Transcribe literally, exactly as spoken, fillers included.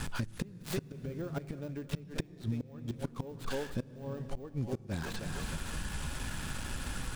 I think that the bigger I can undertake things more difficult and more important than that.